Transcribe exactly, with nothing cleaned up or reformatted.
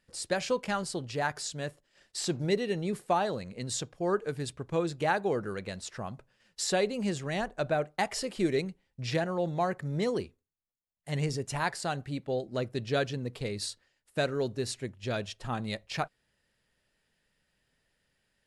Special counsel Jack Smith submitted a new filing in support of his proposed gag order against Trump, citing his rant about executing General Mark Milley and his attacks on people like the judge in the case, Federal District Judge Tanya Ch-